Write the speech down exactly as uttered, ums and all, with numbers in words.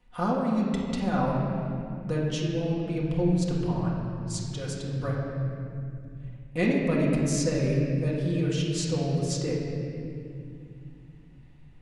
How are you to tell that you won't be imposed upon? Suggested Brett. Anybody can say that he or she stole the stick.